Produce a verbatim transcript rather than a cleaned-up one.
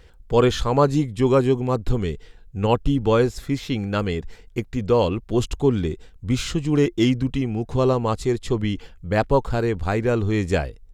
পরে সামাজিক যোগাযোগমাধ্যমে নটি বয়েজ ফিশিং নামের একটি দল পোস্ট করলে বিশ্বজুড়ে এই দুটি মুখওয়ালা মাছের ছবি ব্যাপক হারে ভাইরাল হয়ে যায়